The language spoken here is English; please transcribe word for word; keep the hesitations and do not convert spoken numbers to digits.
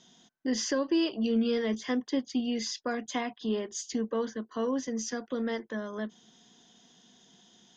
The Soviet Union attempted to use Spartakiads to both oppose and supplement the Olympics.